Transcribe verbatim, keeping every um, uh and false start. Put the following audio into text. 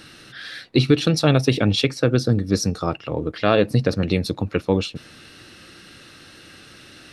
Ich würde schon sagen, dass ich an Schicksal bis zu einem gewissen Grad glaube. Klar, jetzt nicht, dass mein Leben so komplett vorgeschrieben